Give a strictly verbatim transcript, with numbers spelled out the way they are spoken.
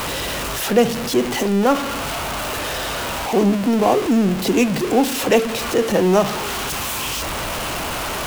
Flekket tenna. Hunden var utrygg og flekte tenna.